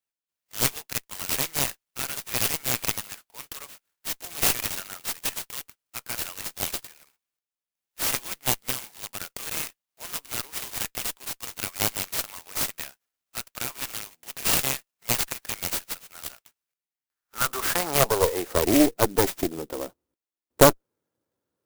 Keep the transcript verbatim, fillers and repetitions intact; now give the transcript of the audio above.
Выпуклый положение, а раздвижение временных контуров с помощью резонансных частот оказалось действенным. Сегодня днем в лаборатории он обнаружил записку с поздравлением самого себя, отправленную в будущее несколько месяцев назад. На душе не было эйфории от достигнутого.